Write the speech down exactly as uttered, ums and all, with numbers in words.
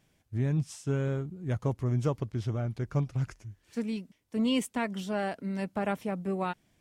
Więc jako prowincjał podpisywałem te kontrakty. Czyli to nie jest tak, że parafia była